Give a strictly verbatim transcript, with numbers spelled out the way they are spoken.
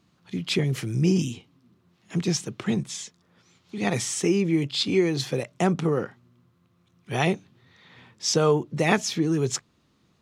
What are you cheering for me? I'm just the prince. You got to save your cheers for the emperor, right? So that's really what's